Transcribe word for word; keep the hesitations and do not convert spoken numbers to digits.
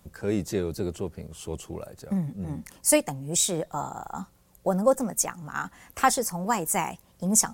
可以借由这个作品说出来，这样。嗯嗯，所以等于是呃，我能够这么讲吗？它是从外在影响